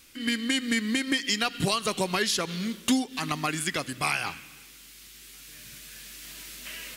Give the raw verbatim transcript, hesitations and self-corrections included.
Mimi mimi inapoanza kwa maisha mtu anamalizika vibaya.